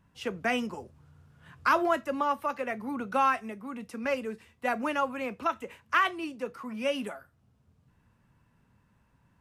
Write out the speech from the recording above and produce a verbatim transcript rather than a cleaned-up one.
shebangle. I want the motherfucker that grew the garden, that grew the tomatoes, that went over there and plucked it. I need the creator.